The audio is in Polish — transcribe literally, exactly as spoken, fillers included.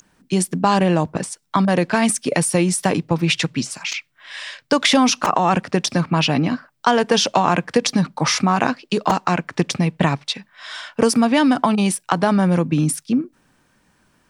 jest Barry Lopez, amerykański eseista i powieściopisarz. To książka o arktycznych marzeniach, ale też o arktycznych koszmarach i o arktycznej prawdzie. Rozmawiamy o niej z Adamem Robińskim,